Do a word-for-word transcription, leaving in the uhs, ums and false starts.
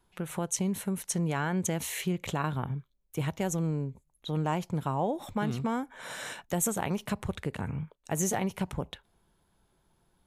vor zehn, fünfzehn Jahren sehr viel klarer. Die hat ja so einen, so einen leichten Rauch manchmal. Mhm. Das ist eigentlich kaputt gegangen. Also sie ist eigentlich kaputt.